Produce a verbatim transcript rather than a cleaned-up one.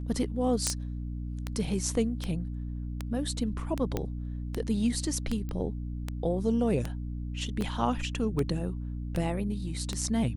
but it was, to his thinking, most improbable that the Eustace people, or the lawyer, should be harsh to a widow bearing the Eustace name.